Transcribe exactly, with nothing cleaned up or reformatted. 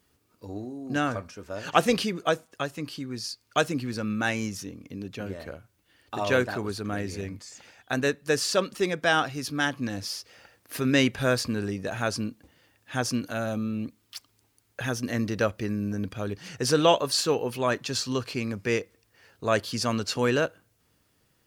Oh, no. Controversial. I think he. I. I think he was. I think he was amazing in the Joker. Yeah. The oh, Joker was, was amazing, brilliant. And there, there's something about his madness, for me personally, that hasn't hasn't um, hasn't ended up in the Napoleon. There's a lot of sort of like just looking a bit like he's on the toilet.